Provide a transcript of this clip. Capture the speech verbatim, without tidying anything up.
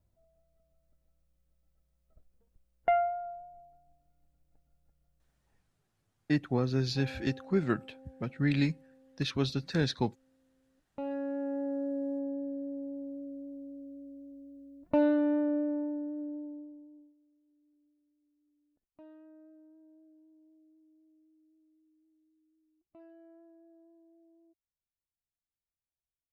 It was as if it quivered, but really, this was the telescope.